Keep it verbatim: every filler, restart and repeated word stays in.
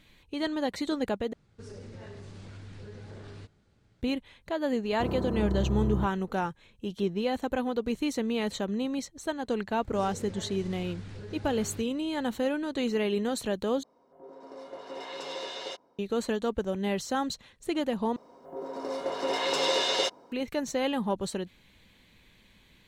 Ήταν μεταξύ των δεκαπέντε κατά τη διάρκεια των εορτασμών του Χάνουκα. Η κηδεία θα πραγματοποιηθεί σε μια αίθουσα μνήμης στα ανατολικά προάστια του Σίδνεϊ. Οι Παλαιστίνοι αναφέρουν ότι ο Ισραηλινός στρατός το στρατόπεδο Νέρ Σάμς στην κατεχόμενη πλήθηκαν σε έλεγχο από στρατιώτες